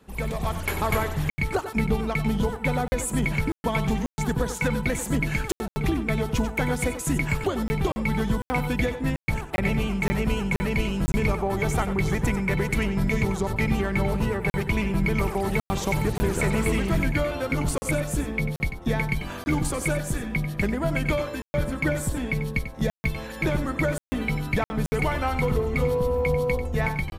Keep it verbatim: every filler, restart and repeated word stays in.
Girl, hot, alright. Lock me down, lock me up, girl, arrest me. Why you use the breast and bless me? Jump clean and you're cute and you're sexy. When me done with you, you can't forget me. Any means, any means, any means. Me love how your sandwich the thing there between. You use up the near, no here, very clean. Me love how you mash up the place, any scene. When the girl, them look so sexy. Yeah, look so sexy. Anywhere me go, the girls repress me. Yeah, them repress me. Yeah, me say why not go low low. Yeah,